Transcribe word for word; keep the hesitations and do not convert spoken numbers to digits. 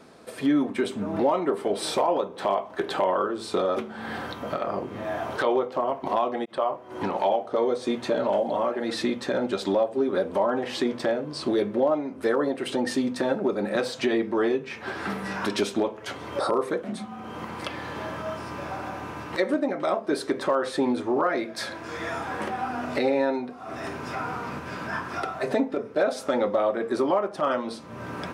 A few just wonderful solid top guitars, uh, uh, Koa top, mahogany top, you know, all Koa C ten, all mahogany C ten, just lovely. We had varnish C tens. We had one very interesting C ten with an S J bridge that just looked perfect. Everything about this guitar seems right, and I think the best thing about it is a lot of times